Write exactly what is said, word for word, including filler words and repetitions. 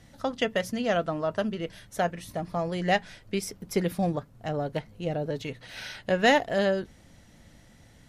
Xalq Cəbhəsini yaradanlardan biri Sabir Rüstəmxanlı ilə biz telefonla əlaqə yaradacağıq. Və